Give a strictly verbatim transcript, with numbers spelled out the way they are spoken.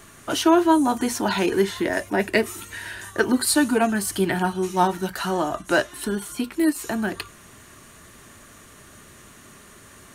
not sure if I love this or hate this yet. Like, it, it looks so good on my skin and I love the colour, but for the thickness and like